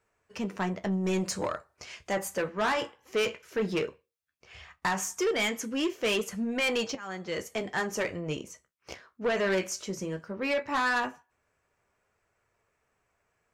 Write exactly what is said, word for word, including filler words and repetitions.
can find a mentor that's the right fit for you. As students, we face many challenges and uncertainties, whether it's choosing a career path,